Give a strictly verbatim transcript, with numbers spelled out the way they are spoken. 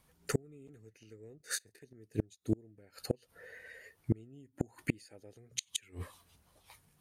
Түүний энэ хөдөлгөөнд сэтгэл мэдрэмж дүүрэн байх тул миний бүх бие салгалан чичирв.